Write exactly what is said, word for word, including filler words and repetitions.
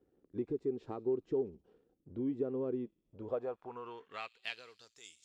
লিখেছেন সাগর চৌং। দুই জানুয়ারি দু হাজার পনেরো রাত এগারোটা তেইশ।